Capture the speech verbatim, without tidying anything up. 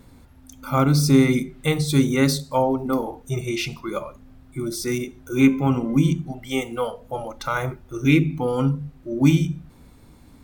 How to say answer yes or no in Haitian Creole? You will say répondre oui ou bien non. One more time. Répondre oui